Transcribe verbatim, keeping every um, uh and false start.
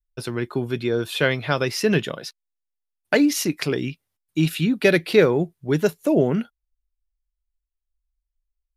has a really cool video of showing how they synergize. Basically, if you get a kill with a Thorn,